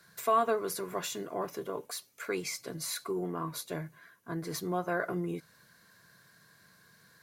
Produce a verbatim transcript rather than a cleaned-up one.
His father was a Russian Orthodox priest and schoolmaster, and his mother a musician.